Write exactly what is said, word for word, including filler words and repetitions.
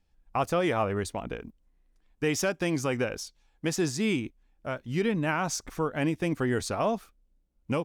I'll tell you how they responded. They said things like this. Missus Z, uh, you didn't ask for anything for yourself? Nope.